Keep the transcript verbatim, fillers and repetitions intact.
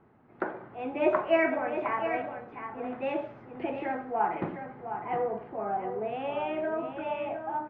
In this airborne tablet, in this pitcher of water, I will pour a little bit of